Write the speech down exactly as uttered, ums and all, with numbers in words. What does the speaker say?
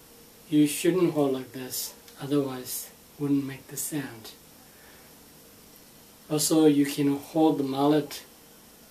You shouldn't hold like this, otherwise it wouldn't make the sound. Also, you can hold the mallet